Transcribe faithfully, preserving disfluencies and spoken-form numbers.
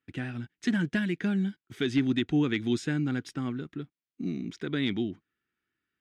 Carl, tu sais, dans le temps à l'école, là, vous faisiez vos dépôts avec vos scènes dans la petite enveloppe, là. Hum, c'était bien beau.